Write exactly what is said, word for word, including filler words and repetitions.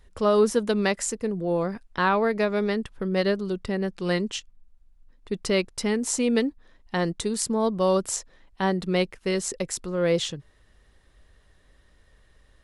Close of the Mexican War, our government permitted Lieutenant Lynch to take ten seamen and two small boats and make this exploration.